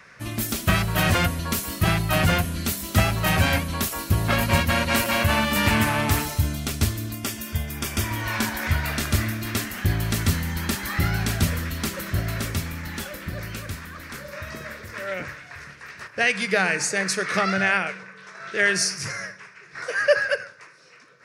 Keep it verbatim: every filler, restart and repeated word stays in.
Thank you guys. Thanks for coming out. There's